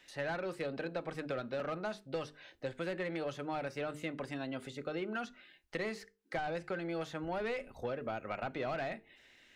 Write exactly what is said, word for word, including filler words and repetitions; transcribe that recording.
Será reducido un treinta por ciento durante dos rondas. dos. Después de que el enemigo se mueva recibirá un cien por ciento de daño físico de himnos. tres. Cada vez que un enemigo se mueve... Joder, va, va rápido ahora, ¿eh?